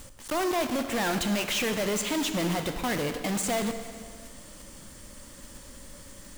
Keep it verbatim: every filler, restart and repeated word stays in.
Thorndyke looked round to make sure that his henchman had departed, and said,